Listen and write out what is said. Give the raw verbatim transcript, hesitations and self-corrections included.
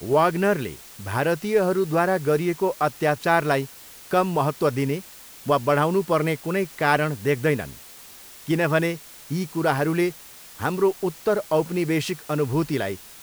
वाग्नरले भारतीयहरूद्वारा गरिएको अत्याचारलाई कम महत्त्व दिने वा बढाउनुपर्ने कुनै कारण देख्दैनन् किनभने यी कुराहरूले हाम्रो उत्तर औपनिवेशिक अनुभूतिलाई